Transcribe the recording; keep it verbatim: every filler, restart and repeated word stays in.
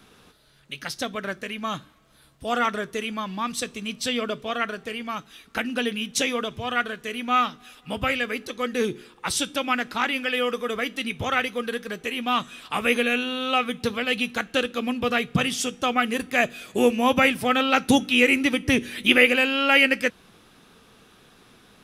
நீ கஷ்டப்படுற தெரியுமா, போராடுற தெரியுமா, மாம்சத்தின் இச்சையோட போராடுற தெரியுமா, கண்களின் இச்சையோட போராடுற தெரியுமா, மொபைலை வைத்துக்கொண்டு அசுத்தமான காரியங்களோடு கூட வைத்து நீ போராடி கொண்டு இருக்கிற தெரியுமா? அவைகள் எல்லாம் விட்டு விலகி கர்த்தருக்கு முன்பதாய் பரிசுத்தமாய் நிற்க ஓ மொபைல் போன் எல்லாம் தூக்கி எறிந்து விட்டு இவைகள் எல்லாம் எனக்கு